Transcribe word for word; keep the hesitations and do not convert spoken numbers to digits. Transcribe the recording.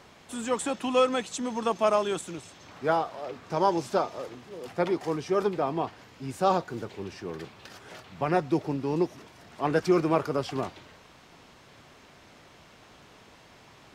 Yoksa tuğla örmek için mi burada para alıyorsunuz? Ya tamam usta, tabii konuşuyordum da ama İsa hakkında konuşuyordum. Bana dokunduğunu anlatıyordum arkadaşıma.